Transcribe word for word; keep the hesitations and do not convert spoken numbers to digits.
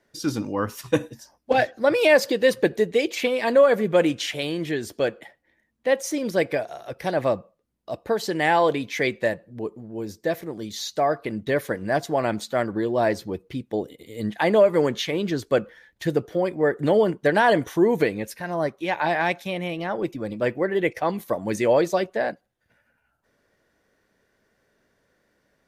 this isn't worth it. What? Let me ask you this, but did they change? I know everybody changes, but that seems like a, a kind of a, a personality trait that w- was definitely stark and different. And that's what I'm starting to realize with people. In, I know everyone changes, but to the point where no one, they're not improving. It's kind of like, yeah, I, I can't hang out with you anymore. Like, where did it come from? Was he always like that?